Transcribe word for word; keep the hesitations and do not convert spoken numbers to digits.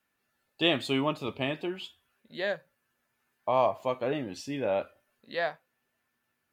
Damn, so he went to the Panthers? Yeah. Oh, fuck, I didn't even see that. Yeah.